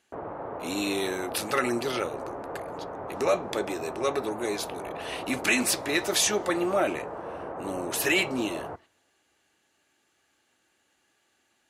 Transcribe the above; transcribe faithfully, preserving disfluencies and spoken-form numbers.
И центральная держава такая. И была бы победа, и была бы другая история. И в принципе это все понимали. Ну, средние